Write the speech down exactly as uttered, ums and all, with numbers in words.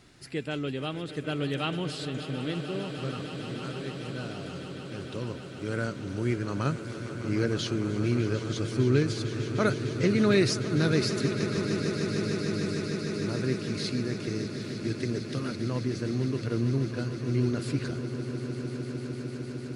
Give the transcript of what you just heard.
¿Qué tal lo llevamos? ¿Qué tal lo llevamos en su momento? Bueno, mi madre era el todo. Yo era muy de mamá y yo era su niño de ojos azules. Ahora, ella no es nada estricta. Mi madre quisiera que yo tenga todas las novias del mundo, pero nunca ni una fija.